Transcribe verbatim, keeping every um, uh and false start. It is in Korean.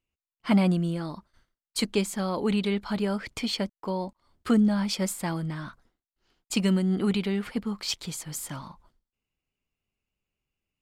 하나님이여, 주께서 우리를 버려 흩으셨고 분노하셨사오나 지금은 우리를 회복시키소서.